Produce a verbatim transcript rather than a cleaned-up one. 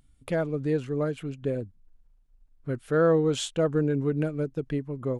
The cattle of the Israelites was dead. But Pharaoh was stubborn and would not let the people go.